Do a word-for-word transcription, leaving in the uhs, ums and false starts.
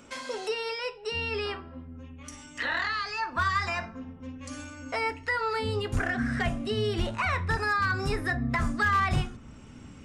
Дили-дили, крали-вали. Это мы не проходили, это нам не задавали.